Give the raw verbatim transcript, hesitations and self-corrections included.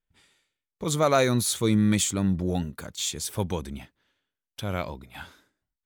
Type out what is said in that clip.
pozwalając swoim myślom błąkać się swobodnie. Czara ognia.